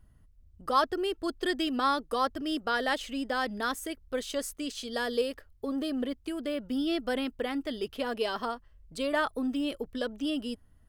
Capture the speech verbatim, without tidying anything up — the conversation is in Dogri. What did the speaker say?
गौतमीपुत्र दी मां गौतमी बालाश्री दा नासिक प्रशस्ति शिलालेख उं'दी मृत्यु दे बीहें ब'रें परैंत्त लिखेआ गेआ हा, जेह्‌ड़ा उं'दियें उपलब्धियें गी